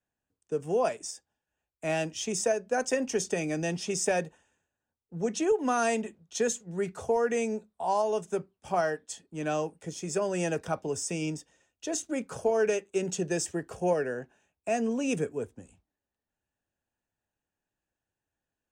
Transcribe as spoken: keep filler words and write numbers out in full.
the voice. And she said, that's interesting. And then she said, would you mind just recording all of the part, you know, because she's only in a couple of scenes, just record it into this recorder and leave it with me.